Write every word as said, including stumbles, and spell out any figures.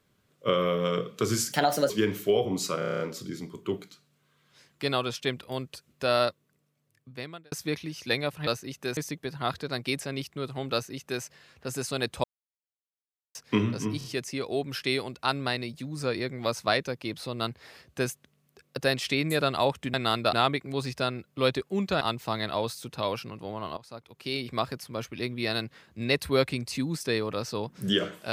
Äh, das ist Kann auch sowas wie ein Forum sein zu diesem Produkt. Genau, das stimmt. Und da, wenn man das wirklich länger, dass ich das betrachte, dann geht es ja nicht nur darum, dass ich das, dass es so eine Top ist, mhm, dass ich jetzt hier oben stehe und an meine User irgendwas weitergebe, sondern das, da entstehen ja dann auch Dynamiken, wo sich dann Leute unter anfangen auszutauschen und wo man dann auch sagt, okay, ich mache jetzt zum Beispiel irgendwie einen Networking Tuesday oder so. Ja.